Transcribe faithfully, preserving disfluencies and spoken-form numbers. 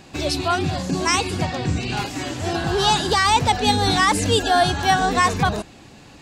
Знаете такое? Я это первый раз видела и первый раз попробовала.